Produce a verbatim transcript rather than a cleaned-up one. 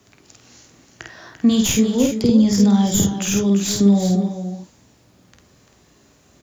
Ничего ты не знаешь, Джон Сноу.